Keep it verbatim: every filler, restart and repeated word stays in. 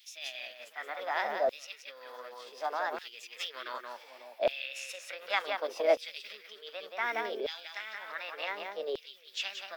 che stanno arrivando, ad esempio ci sono anche che scrivono eh, se prendiamo in considerazione i primi vent'anni Lautaro non è neanche nei primi cento